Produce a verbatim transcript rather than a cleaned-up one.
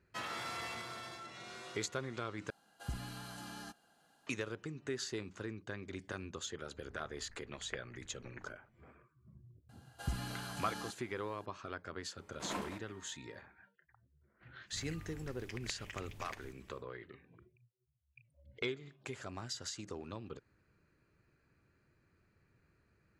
Están en la habitación y de repente se enfrentan gritándose las verdades que no se han dicho nunca. Marcos Figueroa baja la cabeza tras oír a Lucía. Siente una vergüenza palpable en todo él. Él, que jamás ha sido un hombre.